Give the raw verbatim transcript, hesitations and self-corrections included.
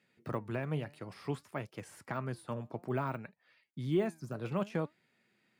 problemy, jakie oszustwa, jakie skamy są popularne. Jest w zależności od